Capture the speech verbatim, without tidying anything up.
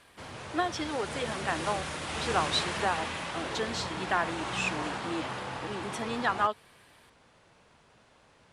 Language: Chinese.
那其实我自己很感动，就是老师在呃真实意大利书里面，你你曾经讲到。